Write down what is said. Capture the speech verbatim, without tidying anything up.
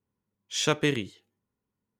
Chapéry.